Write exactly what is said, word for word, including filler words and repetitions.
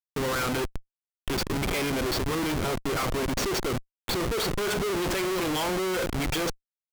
around it, just indicating that it's loading up the operating system. So of course the first boot will take a little longer. We just